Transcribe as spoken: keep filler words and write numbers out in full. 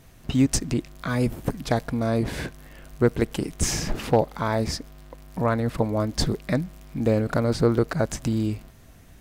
Built the ith jackknife replicates for i's running from one to n. Then we can also look at the